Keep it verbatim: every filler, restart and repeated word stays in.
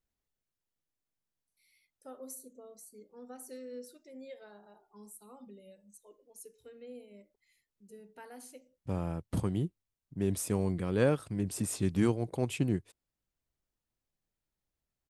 Toi aussi, toi aussi. On va se soutenir euh, ensemble et on se, on se promet de pas lâcher. Bah, promis, même si on galère, même si c'est dur, on continue.